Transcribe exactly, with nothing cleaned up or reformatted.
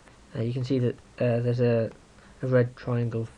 Uh, you can see that uh, there's a, a red triangle